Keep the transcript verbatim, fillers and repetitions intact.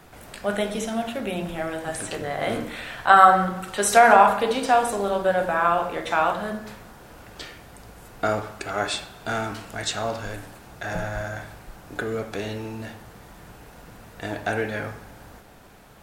Well, thank you so much for being here with us today. Um, to start off, could you tell us a little bit about your childhood? Oh, gosh. Um, my childhood. Uh, grew up in, uh, I don't know,